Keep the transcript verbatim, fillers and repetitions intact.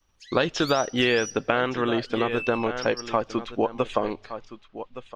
Later that year, the band released another demo tape titled What the Funk?